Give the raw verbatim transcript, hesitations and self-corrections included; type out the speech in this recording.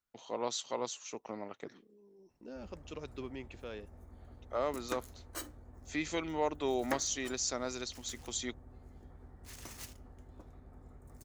وخلاص خلاص وشكرا على كده. لا خد جرعة دوبامين كفاية. اه بالظبط. في فيلم برضه مصري لسه نازل اسمه سيكو سيكو.